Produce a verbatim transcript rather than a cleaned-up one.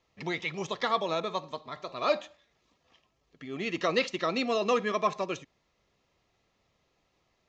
Ik, ik moest toch kabel hebben, wat, wat maakt dat nou uit? De pionier die kan niks, die kan niemand al nooit meer op afstand besturen.